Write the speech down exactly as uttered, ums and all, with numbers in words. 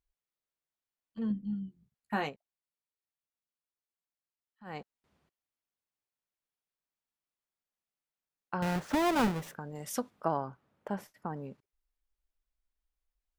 うんうん。はい。はい。ああ、そうなんですかね。そっか、確かに。